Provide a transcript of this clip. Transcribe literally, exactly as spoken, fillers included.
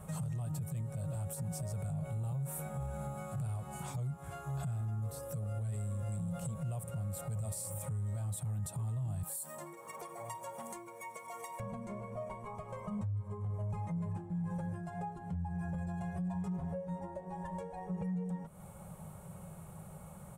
I'd like to think that absence is about love, about hope, and the way we keep loved ones with us throughout our entire lives.